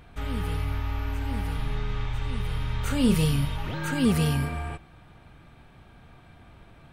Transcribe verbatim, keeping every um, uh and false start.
Preview. Preview. Preview.